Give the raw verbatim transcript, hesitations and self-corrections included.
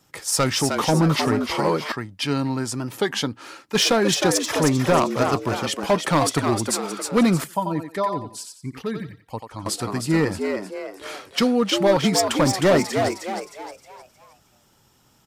social, social commentary, commentary, poetry, journalism and fiction. The show's the just cleaned up at the British Podcast, Podcast Awards, Awards, winning five golds, including Podcast, Podcast of the Year. Of the year. George, well, he's twenty-eight.